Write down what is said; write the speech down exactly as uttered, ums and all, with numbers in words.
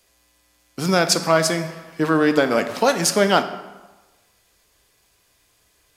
Isn't that surprising? You ever read that and be like, what is going on?